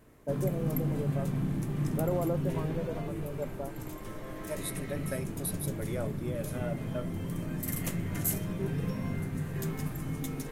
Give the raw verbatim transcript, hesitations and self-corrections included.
पैसे नहीं होते मेरे पास, घर वालों से मांगने का मन नहीं करता यार। स्टूडेंट लाइफ तो सबसे बढ़िया होती है ऐसा, मतलब